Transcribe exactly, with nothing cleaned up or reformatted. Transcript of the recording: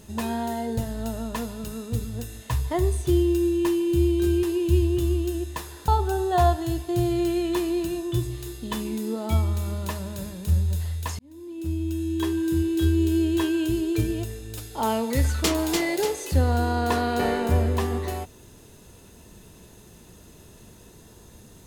my love, and see all the lovely things you are to me. I wish for a little star